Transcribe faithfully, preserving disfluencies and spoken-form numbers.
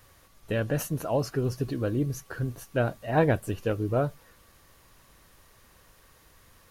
Der bestens ausgerüstete Überlebenskünstler ärgert sich darüber.